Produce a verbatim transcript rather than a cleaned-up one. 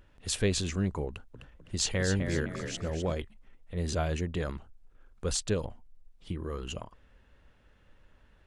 His face is wrinkled, his hair his and hair beard are snow white, and his eyes are dim, but still he rose on.